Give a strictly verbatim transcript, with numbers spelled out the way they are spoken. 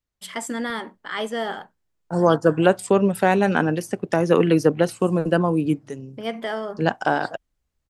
مش حاسه ان انا عايزه. هو ذا بلاتفورم فعلا، انا لسه كنت عايزه اقول لك ذا بلاتفورم دموي جدا. بجد اه. لا